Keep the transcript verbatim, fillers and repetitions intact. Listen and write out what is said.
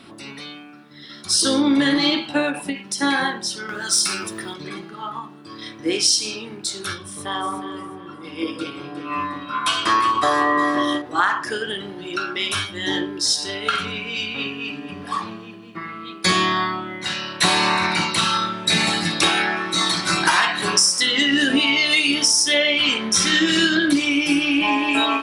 So many perfect times for us have come and gone, they seem to have found their way. Why couldn't we make them stay? I can still hear you saying to me,